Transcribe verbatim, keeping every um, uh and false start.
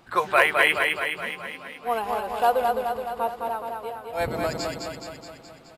Go, baby. Want to have a southern, other, other, other, other, other, other, other, other, other, other, other, other, other, other,